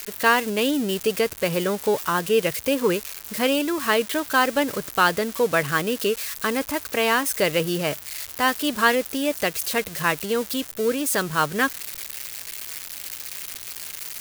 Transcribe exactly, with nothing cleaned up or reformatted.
सरकार नई नीतिगत पहलों को आगे रखते हुए घरेलू हाइड्रोकार्बन उत्पादन को बढ़ाने के अनथक प्रयास कर रही है, ताकि भारतीय तटछट घाटियों की पूरी संभावना